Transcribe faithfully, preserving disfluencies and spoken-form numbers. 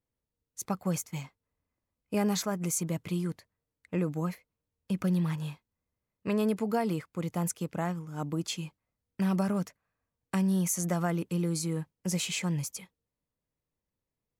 Спокойствие. Я нашла для себя приют, любовь и понимание. Меня не пугали их пуританские правила, обычаи. Наоборот, они создавали иллюзию защищенности.